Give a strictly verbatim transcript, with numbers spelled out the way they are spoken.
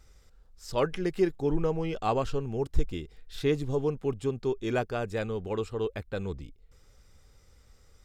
সল্টলেকের করুণাময়ী আবাসন মোড় থেকে সেচ ভবন পর্যন্ত এলাকা যেন বড়সড় একটা নদী